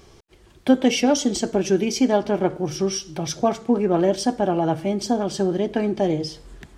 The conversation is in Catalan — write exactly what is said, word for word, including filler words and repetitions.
Tot això sense perjudici d'altres recursos dels quals pugui valer-se per a la defensa del seu dret o interès.